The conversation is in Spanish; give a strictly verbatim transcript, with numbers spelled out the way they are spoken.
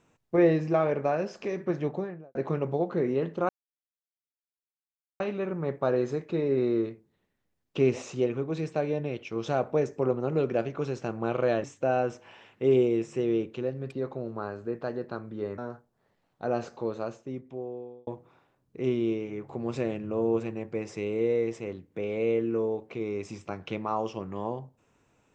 Pues la verdad es que pues yo con, el- con lo poco que vi del tráiler me parece que, que sí, el juego sí está bien hecho. O sea, pues por lo menos los gráficos están más realistas. Eh, se ve que le han metido como más detalle también a, a las cosas tipo eh, cómo se ven los N P Cs, el pelo, que si están quemados o no.